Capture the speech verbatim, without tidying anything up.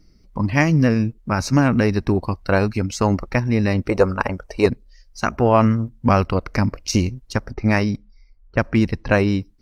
bằng hai nơi và smart đây từ tù có tới kiểm soát và các liên lạc bị đầm lại một thiện xã Pon bảo thuật Campuchia chấp ngày chấp bị để trai